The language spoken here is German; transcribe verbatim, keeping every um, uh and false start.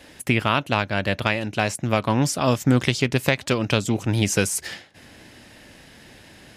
Die Radlager der drei entgleisten Waggons auf mögliche Defekte untersuchen, hieß es.